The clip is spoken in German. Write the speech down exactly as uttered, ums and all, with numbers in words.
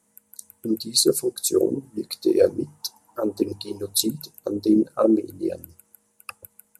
In dieser Funktion wirkte er mit an dem Genozid an den Armeniern.